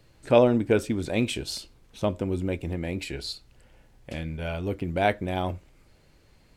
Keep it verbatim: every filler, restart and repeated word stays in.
Coloring because he was anxious. Something was making him anxious. And uh, looking back now,